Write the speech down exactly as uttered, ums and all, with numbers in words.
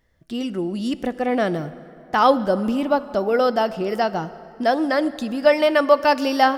ವಕೀಲ್ರು ಈ ಪ್ರಕರಣನ ತಾವು ಗಂಭೀರ್ವಾಗ್ ತಗೊಳೋದಾಗ್ ಹೇಳ್ದಾಗ ನಂಗ್ ನನ್ ಕಿವಿಗಳ್ನೇ ನಂಬೋಕಾಗ್ಲಿಲ್ಲ.